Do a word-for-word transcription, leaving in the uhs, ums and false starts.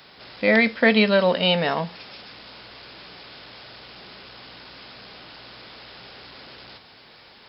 Very pretty little amel.